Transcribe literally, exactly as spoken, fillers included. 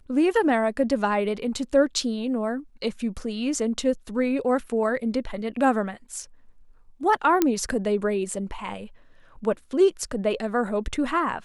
leave America divided into thirteen, or, if you please, into three or four independent governments. What armies could they raise and pay? What fleets could they ever hope to have?